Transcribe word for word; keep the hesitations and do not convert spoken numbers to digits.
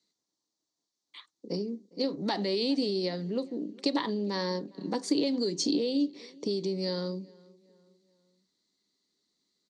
Đấy, nhưng bạn đấy thì, ờ, lúc cái bạn mà bác sĩ em gửi chị ấy thì thì, ờ